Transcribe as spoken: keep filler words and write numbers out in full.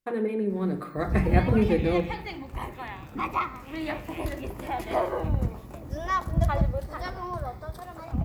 kind of made me want to cry. I don't even know. 평생 못 갈 거야. 맞아. 우리 옆에 여기 있어야 돼. 누나 근데 부작용을 어떤 사람한테